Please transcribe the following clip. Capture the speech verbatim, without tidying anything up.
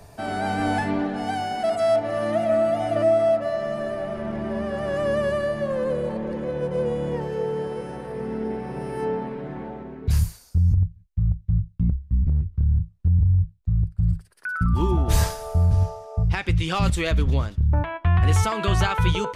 Ooh. Happy Tihar to everyone. And this song goes out for you.